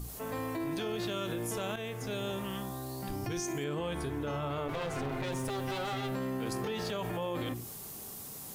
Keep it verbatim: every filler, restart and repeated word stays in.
durch alle Zeiten. Du bist mir heute nah, warst du gestern da, wirst mich auch morgen